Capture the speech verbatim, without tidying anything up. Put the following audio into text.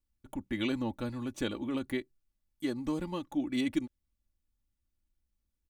കുട്ടികളെ നോക്കാനുള്ള ചെലവുകളൊക്കെ എന്തോരമാ കൂടിയേക്കുന്നെ.